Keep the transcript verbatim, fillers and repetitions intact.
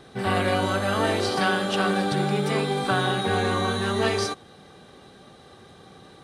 I don't wanna waste time trying to do you think fine. I don't wanna waste